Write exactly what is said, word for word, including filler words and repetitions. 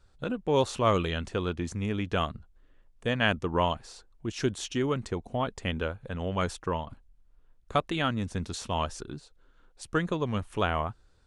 Let it boil slowly until it is nearly done. Then add the rice, which should stew until quite tender and almost dry. Cut the onions into slices, sprinkle them with flour,